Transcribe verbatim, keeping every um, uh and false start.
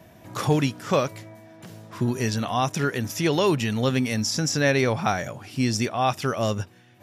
Cody Cook, who is an author and theologian living in Cincinnati, Ohio. He is the author of